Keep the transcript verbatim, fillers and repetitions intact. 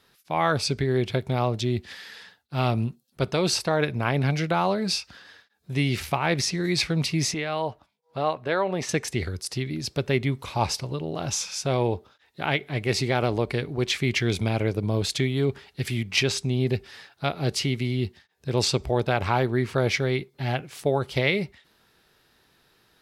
far superior technology. Um, but those start at nine hundred dollars. The five series from T C L, well, they're only sixty hertz T Vs, but they do cost a little less. So I, I guess you got to look at which features matter the most to you. If you just need a, a T V that'll support that high refresh rate at four K,